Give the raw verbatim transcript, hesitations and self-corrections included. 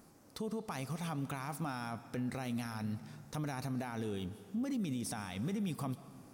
ทั่วๆไปเขาทำกราฟมาเป็นรายงานธรรมดาธรรมดาเลยไม่ได้มีดีไซน์ไม่ได้มีความ